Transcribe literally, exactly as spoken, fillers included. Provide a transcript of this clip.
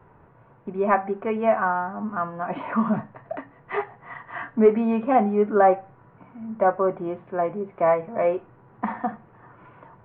If you have bigger ear, um, I'm not sure. Maybe you can use like double this, like this guy, right?